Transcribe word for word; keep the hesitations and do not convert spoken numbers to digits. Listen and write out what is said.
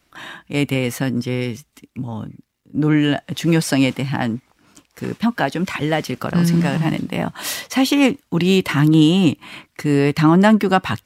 대해서 이제 뭐 논란, 중요성에 대한 그 평가가 좀 달라질 거라고 음. 생각을 하는데요. 사실 우리 당이 그 당원 당규가 바뀌